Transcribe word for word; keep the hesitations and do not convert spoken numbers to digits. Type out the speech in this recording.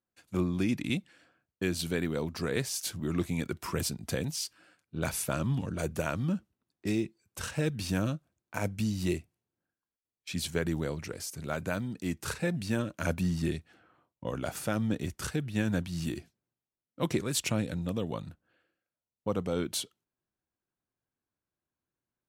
The lady is very well dressed. We're looking at the present tense. La femme or la dame est très bien habillée. She's very well dressed. La dame est très bien habillée. Or la femme est très bien habillée. Okay, let's try another one. What about